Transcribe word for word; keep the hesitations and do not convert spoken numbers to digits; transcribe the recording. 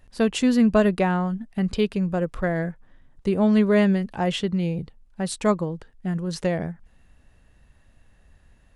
So choosing but a gown, and taking but a prayer, the only raiment I should need, I struggled, and was there.